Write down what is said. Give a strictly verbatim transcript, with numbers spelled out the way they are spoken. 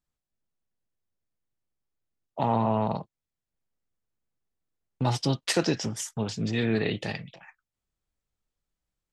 ああ、まあ、どっちかというと、そうですね。自由でいたいみたい